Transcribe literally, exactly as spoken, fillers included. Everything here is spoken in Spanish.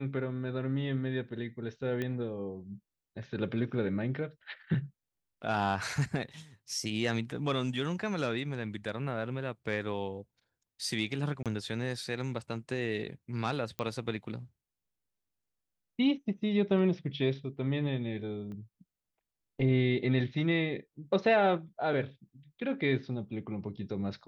pero me dormí en media película. Estaba viendo este, la película de Minecraft. Ah, sí, a mí, ta- bueno, yo nunca me la vi, me la invitaron a dármela, pero sí vi que las recomendaciones eran bastante malas para esa película. Sí, sí, sí, yo también escuché eso. También en el, eh, en el cine. O sea, a ver, creo que es una película un poquito más